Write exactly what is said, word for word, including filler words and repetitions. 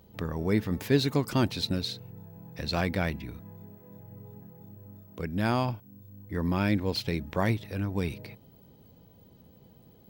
Or away from physical consciousness as I guide you. But now your mind will stay bright and awake.